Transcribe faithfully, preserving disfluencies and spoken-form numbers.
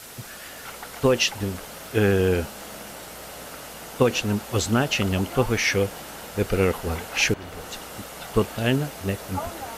точним, е, точним означенням того, що ви перерахували, що відбувається. Тотальна некомпетентність.